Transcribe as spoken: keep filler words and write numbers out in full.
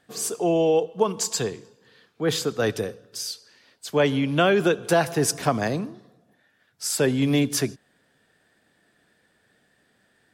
or want to, wish that they did. It's where you know that death is coming, so you need to